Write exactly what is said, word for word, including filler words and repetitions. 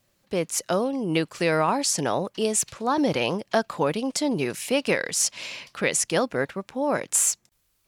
Its own nuclear arsenal is plummeting, according to new figures. Chris Gilbert reports.